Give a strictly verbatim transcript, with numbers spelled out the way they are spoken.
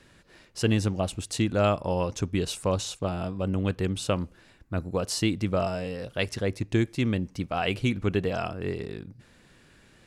sådan en som Rasmus Tiller og Tobias Foss var, var nogle af dem, som man kunne godt se, de var øh, rigtig, rigtig dygtige, men de var ikke helt på det der... Øh,